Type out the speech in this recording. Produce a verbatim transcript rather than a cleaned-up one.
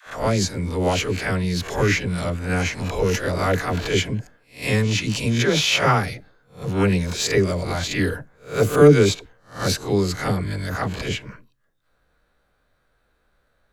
twice in the Washoe County's portion of the National Poetry Out Loud competition, and she came just shy of winning at the state level last year, the furthest our school has come in the competition.